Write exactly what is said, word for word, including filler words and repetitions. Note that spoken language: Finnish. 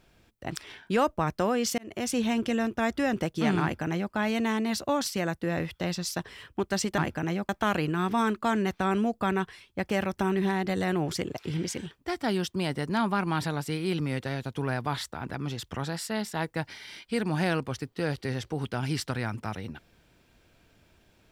jopa toisen esihenkilön tai työntekijän mm. aikana, joka ei enää edes ole siellä työyhteisössä, mutta sitä aikana, joka tarinaa vaan kannetaan mukana ja kerrotaan yhä edelleen uusille ihmisille. Tätä just mietin, että nämä on varmaan sellaisia ilmiöitä, joita tulee vastaan tämmöisissä prosesseissa, että hirmu helposti työyhteisössä puhutaan historian tarina.